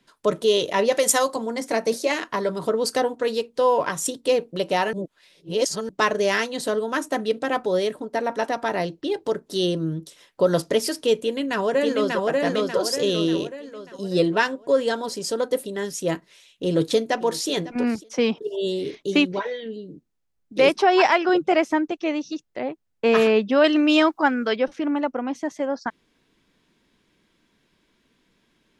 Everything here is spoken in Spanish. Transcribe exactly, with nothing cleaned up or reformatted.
porque había pensado como una estrategia, a lo mejor buscar un proyecto así que le quedaran un eso, un par de años o algo más también para poder juntar la plata para el pie, porque mm, con los precios que tienen ahora tienen los ahora los departamentos ahora los eh, ahora los y el banco, digamos, si solo te financia el ochenta por ciento, Mm, sí, eh, sí. igual De es hecho, hay algo interesante que dijiste. ajá, Eh, yo el mío, cuando yo firmé la promesa hace dos años,